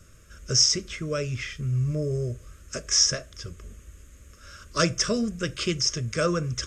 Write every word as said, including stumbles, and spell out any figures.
a situation more acceptable. I told the kids to go and